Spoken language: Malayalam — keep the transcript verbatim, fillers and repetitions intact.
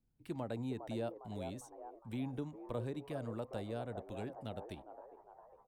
ക്ക് മടങ്ങിയെത്തിയ മുയിസ് വീണ്ടും പ്രഹരിക്കാനുള്ള തയ്യാറെടുപ്പുകൾ നടത്തി.